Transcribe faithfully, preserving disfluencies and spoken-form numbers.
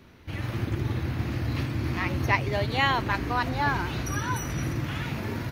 Hàng chạy rồi nhá bà con nhá.